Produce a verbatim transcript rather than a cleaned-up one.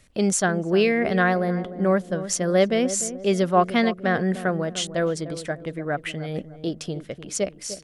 In Sangweir, an island north of Celebes, is a volcanic mountain from which there was a destructive eruption in eighteen fifty-six.